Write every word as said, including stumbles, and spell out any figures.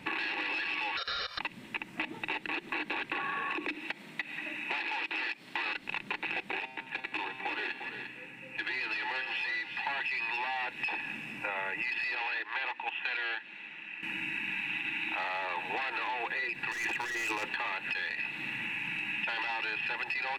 seventeen oh